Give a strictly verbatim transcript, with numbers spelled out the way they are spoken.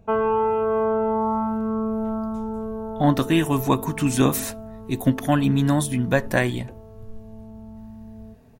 André revoit Koutouzov et comprend l'imminence d'une bataille.